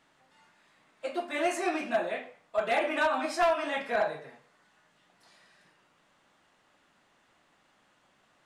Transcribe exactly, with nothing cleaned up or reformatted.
एक तो पहले से हम इतना लेट, और डैड भी ना हमेशा हमें लेट करा देते हैं।